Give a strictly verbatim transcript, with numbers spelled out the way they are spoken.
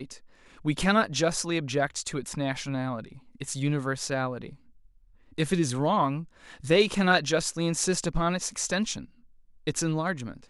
We cannot justly object to its nationality, its universality. If it is wrong, they cannot justly insist upon its extension, its enlargement.